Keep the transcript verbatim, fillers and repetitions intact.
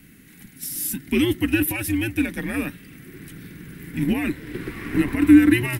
podemos perder fácilmente la carnada. Igual, en la parte de arriba